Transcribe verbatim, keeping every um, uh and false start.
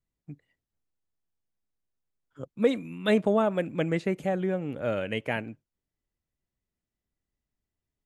ไม่ไม่เพราะว่ามันมันไม่ใช่แค่เรื่องเอ่อในการ